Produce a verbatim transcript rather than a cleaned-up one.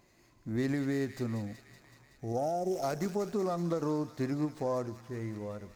వెలివేతును. వారి అధిపతులందరూ తిరుగుబాటు చేయువారు.